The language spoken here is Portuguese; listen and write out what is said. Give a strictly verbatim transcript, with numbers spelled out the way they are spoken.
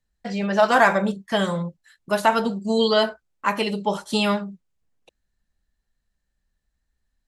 Tadinho, mas eu adorava micão. Gostava do gula, aquele do porquinho.